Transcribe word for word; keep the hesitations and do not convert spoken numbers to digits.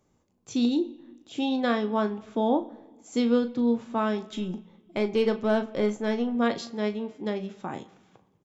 T three nine one four zero two five G and date of birth is nineteen March nineteen ninety five